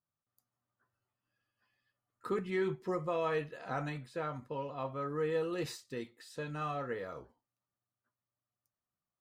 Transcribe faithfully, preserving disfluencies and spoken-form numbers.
Could you provide an example of a realistic scenario?